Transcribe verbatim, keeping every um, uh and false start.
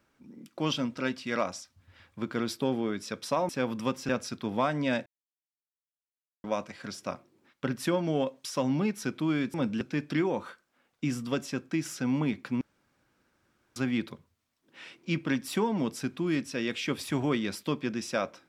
Кожен третій раз використовується псалм для цитування Христа. При цьому псалми цитують для трьох із двадцяти семи книг Завіту. І при цьому цитується, якщо всього є сто п'ятдесят